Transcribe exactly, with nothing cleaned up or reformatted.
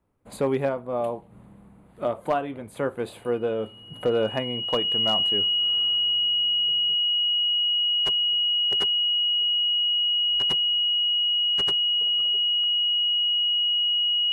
So we have uh, a flat, even surface for the for the hanging plate to mount to.